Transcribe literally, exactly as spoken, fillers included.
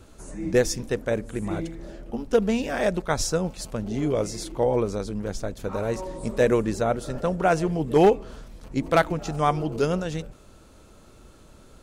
dessa intempérie climática. Como também a educação que expandiu, as escolas, as universidades federais interiorizaram-se. Então o Brasil mudou e para continuar mudando a gente